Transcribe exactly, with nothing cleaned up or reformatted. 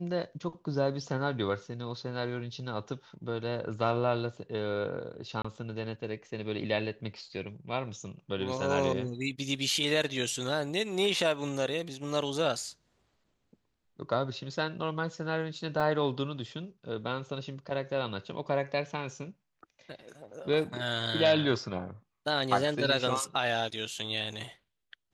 de çok güzel bir senaryo var. Seni o senaryonun içine atıp böyle zarlarla e, şansını deneterek seni böyle ilerletmek istiyorum. Var mısın böyle bir senaryoya? Oo, bir, bir, bir şeyler diyorsun ha. Ne, ne iş abi bunlar ya? Biz bunlar uzağız. Yok abi, şimdi sen normal senaryonun içine dahil olduğunu düşün. E, Ben sana şimdi bir karakter anlatacağım. O karakter sensin ve Ha. ilerliyorsun abi. Daha Bak önceden seni şu Dragons an ayağı diyorsun yani.